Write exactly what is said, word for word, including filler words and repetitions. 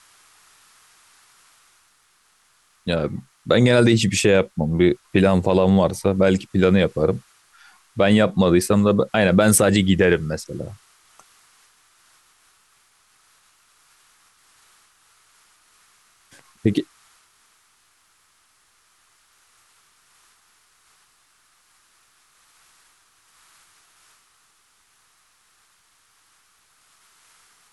Ya ben genelde hiçbir şey yapmam. Bir plan falan varsa belki planı yaparım. Ben yapmadıysam da aynen ben sadece giderim mesela. Peki